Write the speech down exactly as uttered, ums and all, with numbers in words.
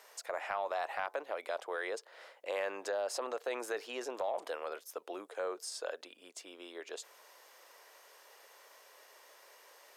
It's kind of how that happened, how he got to where he is, and uh, some of the things that he is involved in, whether it's the Blue Coats, uh, D E T V, or just